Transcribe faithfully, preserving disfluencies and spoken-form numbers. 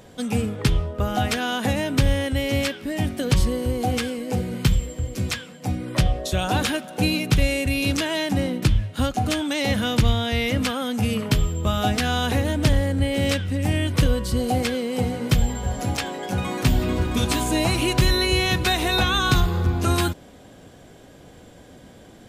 पाया है मैंने फिर तुझे, चाहत की तेरी मैंने हक में हवाएं मांगी, पाया है मैंने फिर तुझे। तुझसे ही दिल ये बहला